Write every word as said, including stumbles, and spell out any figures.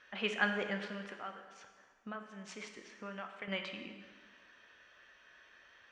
He's under the influence of others, mothers and sisters who are not friendly to you.